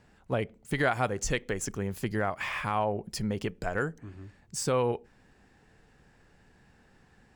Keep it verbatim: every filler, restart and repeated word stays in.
like figure out how they tick basically and figure out how to make it better. Mm-hmm. So